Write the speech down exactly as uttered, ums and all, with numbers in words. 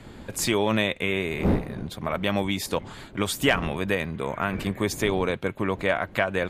e insomma l'abbiamo visto, lo stiamo vedendo anche in queste ore per quello che accade al